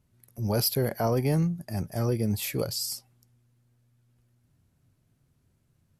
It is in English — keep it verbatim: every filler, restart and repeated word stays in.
Wester Ellegan and Ellegan Schuess.